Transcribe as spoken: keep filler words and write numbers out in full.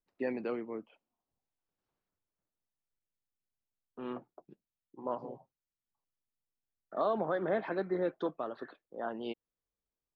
جامد قوي برضه. مم. ما هو اه ما هو ما هي الحاجات دي هي التوب على فكره يعني.